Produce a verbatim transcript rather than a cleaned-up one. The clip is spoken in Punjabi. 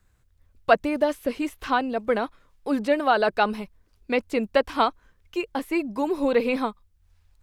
ਪਤੇ ਦਾ ਸਹੀ ਸਥਾਨ ਲੱਭਣਾ ਉਲਝਣ ਵਾਲਾ ਕੰਮ ਹੈ। ਮੈਂ ਚਿੰਤਤ ਹਾਂ ਕੀ ਅਸੀਂ ਗੁੰਮ ਹੋ ਰਹੇ ਹਾਂ।